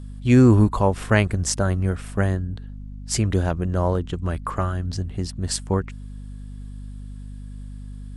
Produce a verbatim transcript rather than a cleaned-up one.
You who call Frankenstein your friend seem to have a knowledge of my crimes and his misfortunes.